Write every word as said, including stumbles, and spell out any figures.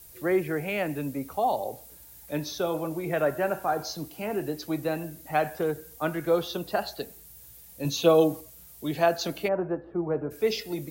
raise your hand and be called. And so when we had identified some candidates, we then had to undergo some testing. And so we've had some candidates who had officially